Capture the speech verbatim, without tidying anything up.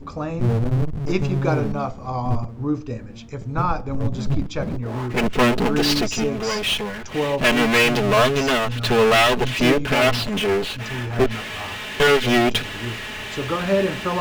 claim if you've got enough uh, roof damage. If not, then we'll just keep checking your roof. Confronted the sticking glacier and remained long enough to allow the few passengers who were viewed. So go ahead and fill